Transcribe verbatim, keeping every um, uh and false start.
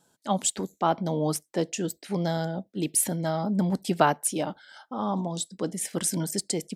общо отпадналост, чувство на липса на, на мотивация, а, може да бъде свързано с чести